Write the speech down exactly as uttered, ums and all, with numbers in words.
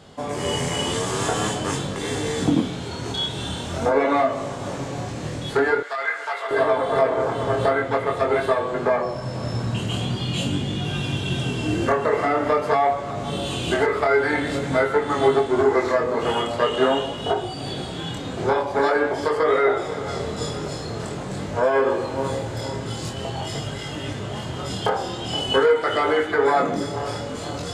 मौलाना सैयद तारिक तारिक बशर कादरी साहब जिंदा, डॉक्टर खान खान साहब, दिगर कायदीन, महफिल में मौजूद बुजुर्ग हज़रात, नौजवान साथियों, वक्त बड़ा ही मुख्तसर है और बड़े तकालीफ के बाद